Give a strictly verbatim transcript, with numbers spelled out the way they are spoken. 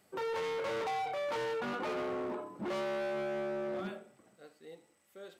Right, that's the first